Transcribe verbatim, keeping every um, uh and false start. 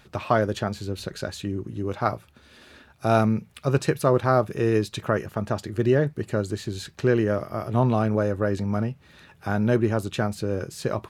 the higher the chances of success you, you would have. Um, other tips I would have is to create a fantastic video, because this is clearly a, an online way of raising money, and nobody has the chance to sit up